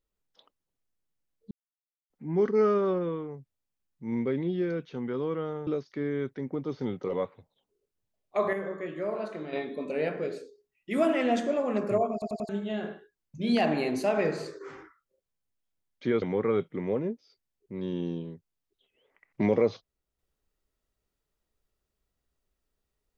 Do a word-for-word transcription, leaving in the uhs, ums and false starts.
Morra vainilla, chambeadora, las que te encuentras en el trabajo. Ok, ok, yo las que me encontraría, pues, igual en la escuela o en el trabajo, esa niña, niña bien, ¿sabes? Sí, es morra de plumones, ni morras